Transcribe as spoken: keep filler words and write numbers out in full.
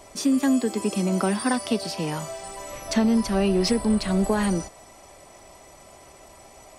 신상도둑이 되는 걸 허락해 주세요. 저는 저의 요술봉 정과 함께